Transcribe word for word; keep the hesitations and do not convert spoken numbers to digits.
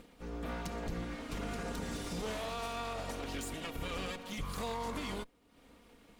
Moi, je suis le feu qui prend des